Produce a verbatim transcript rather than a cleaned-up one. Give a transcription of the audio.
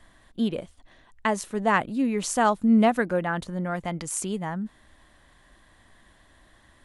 Edith, as for that, you yourself never go down to the North End to see them.